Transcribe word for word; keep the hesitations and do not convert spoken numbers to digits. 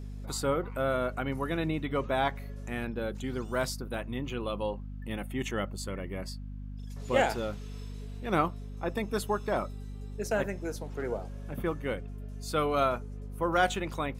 episode. Uh, I mean, we're gonna need to go back and uh, do the rest of that ninja level in a future episode, I guess. But yeah. uh, you know, I think this worked out. This I, I think this went pretty well. I feel good. So uh, for Ratchet and Clank